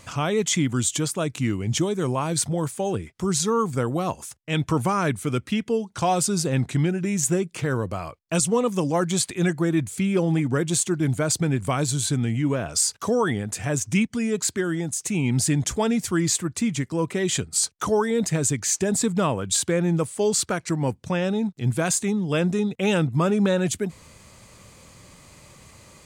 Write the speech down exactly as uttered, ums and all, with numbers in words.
High achievers just like you enjoy their lives more fully, preserve their wealth, and provide for the people, causes, and communities they care about. As one of the largest integrated fee-only registered investment advisors in the U S, Corient has deeply experienced teams in twenty-three strategic locations. Corient has extensive knowledge spanning the full spectrum of planning, investing, lending, and money management.